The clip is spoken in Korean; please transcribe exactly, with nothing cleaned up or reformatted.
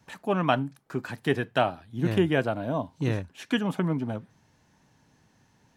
패권을 만, 그 갖게 됐다 이렇게 예. 얘기하잖아요. 예. 쉽게 좀 설명 좀 해.